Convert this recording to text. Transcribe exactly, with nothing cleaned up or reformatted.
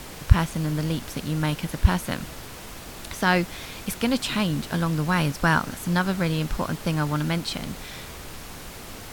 person and the leaps that you make as a person. So it's going to change along the way as well. That's another really important thing I want to mention.